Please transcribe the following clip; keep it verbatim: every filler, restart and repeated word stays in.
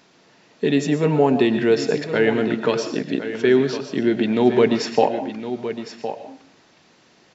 It is even more dangerous experiment because if it fails, it will be nobody's fault.